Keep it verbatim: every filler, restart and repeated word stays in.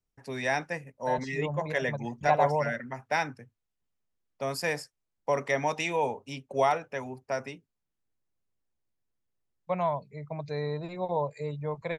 estudiantes o Ha sido médicos muy que les gusta, pues, halagadora. saber bastante. Entonces, ¿por qué motivo y cuál te gusta a ti? Bueno, eh, como te digo, eh, yo creo